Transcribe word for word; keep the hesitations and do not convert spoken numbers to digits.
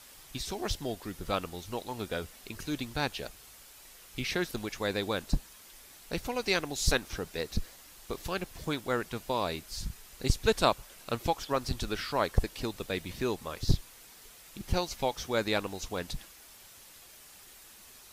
He saw a small group of animals not long ago, including Badger. He shows them which way they went. They follow the animal's scent for a bit, but find a point where it divides. They split up, and Fox runs into the shrike that killed the baby field mice. He tells Fox where the animals went,